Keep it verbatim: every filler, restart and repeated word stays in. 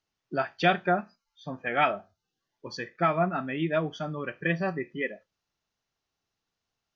Las charcas son cegadas, o se excavan a medida usando represas de tierra.